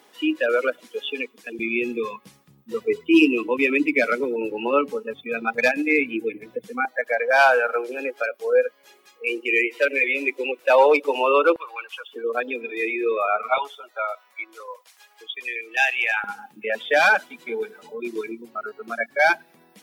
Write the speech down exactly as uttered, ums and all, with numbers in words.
sí saber las situaciones que están viviendo los vecinos. Obviamente que arranco con Comodoro, pues es la ciudad más grande, y bueno, esta semana está cargada de reuniones para poder eh, interiorizarme bien de cómo está hoy Comodoro, porque bueno, yo hace dos años me había ido a Rawson, estaba viendo funciones en un área de allá, así que bueno, hoy volvimos a retomar acá.